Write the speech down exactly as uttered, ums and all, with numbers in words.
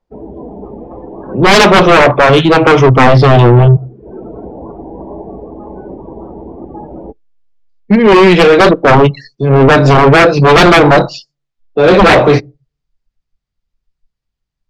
Non, il n'a pas joué à Paris, il n'a pas joué au Paris Saint-Germain. Oui, oui, oui, je regarde Paris. Je regarde, je regarde, je regarde leur match. C'est vrai qu'on a apprécié.